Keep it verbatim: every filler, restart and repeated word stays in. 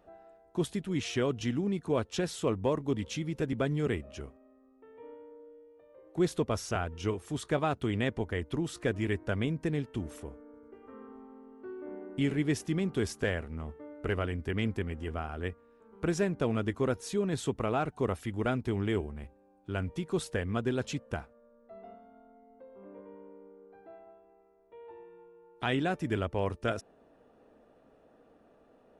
costituisce oggi l'unico accesso al borgo di Civita di Bagnoregio. Questo passaggio fu scavato in epoca etrusca direttamente nel tufo. Il rivestimento esterno, prevalentemente medievale, presenta una decorazione sopra l'arco raffigurante un leone, l'antico stemma della città. Ai lati della porta